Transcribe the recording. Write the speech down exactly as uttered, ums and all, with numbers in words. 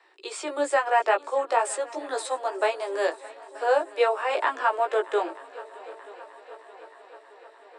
एसे मोजां रादाबखौ दासो बुंनो सम मोनबाय नोङो। हो, बेवहाय आंहा मदद दं।